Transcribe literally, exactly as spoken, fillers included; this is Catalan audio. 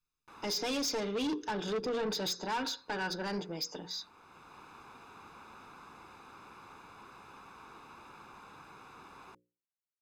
Es feia servir als ritus ancestrals per als grans mestres.